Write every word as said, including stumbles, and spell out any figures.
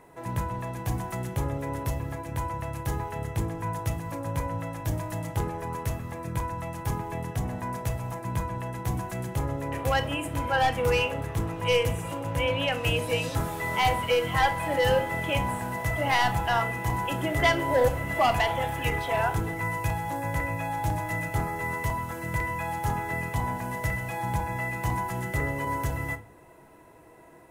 What these people are doing is really amazing, as it helps little kids to have, um, it gives them hope for a better future.